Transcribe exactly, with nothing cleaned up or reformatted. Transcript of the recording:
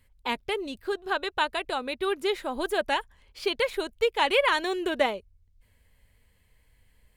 একটা নিখুঁতভাবে পাকা টমেটোর যে সহজতা, সেটা সত্যিকারের আনন্দ দেয়।